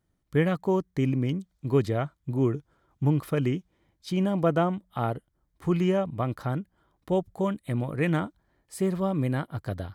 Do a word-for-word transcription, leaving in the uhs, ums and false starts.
ᱯᱮᱲᱟ ᱠᱚ ᱛᱤᱞᱢᱤᱧ, ᱜᱚᱡᱟ, ᱜᱩᱲ, ᱢᱩᱝᱯᱷᱚᱞᱤ, ᱪᱤᱱᱟᱵᱟᱫᱟᱢ ᱟᱨ ᱯᱷᱩᱞᱤᱭᱟ ᱵᱟᱝᱠᱷᱟᱱ ᱯᱚᱯᱠᱚᱨᱱ ᱮᱢᱚᱜ ᱨᱮᱱᱟᱜ ᱥᱮᱨᱣᱟ ᱢᱮᱱᱟᱜ ᱟᱠᱟᱫᱟ ᱾